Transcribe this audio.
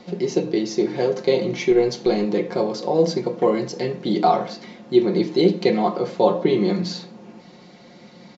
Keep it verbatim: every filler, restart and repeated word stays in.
is a basic healthcare insurance plan that covers all Singaporeans and P Rs, even if they cannot afford premiums.